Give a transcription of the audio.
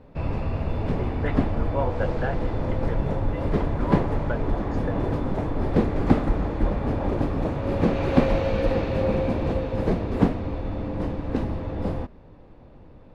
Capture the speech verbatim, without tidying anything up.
Les mecs de bord d'attaque étaient montés lourd au bâton extérieur.